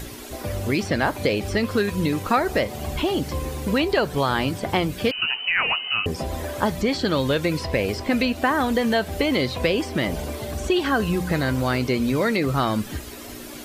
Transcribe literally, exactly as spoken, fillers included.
Recent updates include new carpet, paint, window blinds, and kitchen. Additional living space can be found in the finished basement. See how you can unwind in your new home